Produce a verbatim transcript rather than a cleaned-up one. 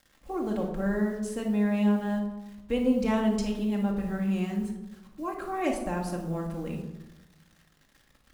"Poor little bird," said Mariana, bending down and taking him up in her hands. "Why criest thou so mournfully?"